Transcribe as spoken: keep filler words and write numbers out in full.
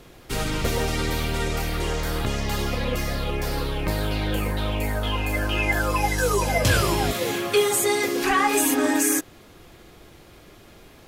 Is it priceless?